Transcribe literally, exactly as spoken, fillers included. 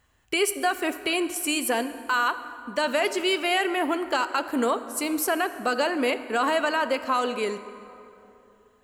टिस द fifteenth season आ the ways we where मे हुनका अखनो सिम्पसनक बगलमे रहयवला देखाओल गेल।